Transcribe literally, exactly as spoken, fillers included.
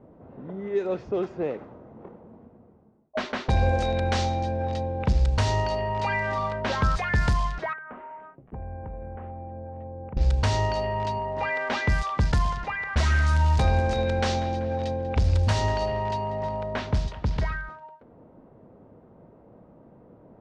Yeah, that's so sick.